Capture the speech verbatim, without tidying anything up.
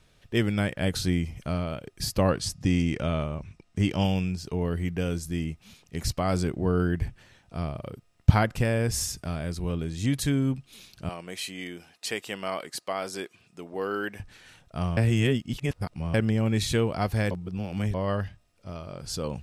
David Knight actually uh, starts the, uh, he owns or he does the Exposit Word uh, podcast uh, as well as YouTube. Uh, make sure you check him out, Exposit the Word. Um, hey, yeah, you can had me on this show. I've had a bar, uh, so